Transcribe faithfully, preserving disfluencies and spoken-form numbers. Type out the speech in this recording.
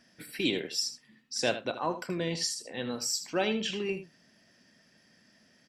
fears, said the alchemist in a strangely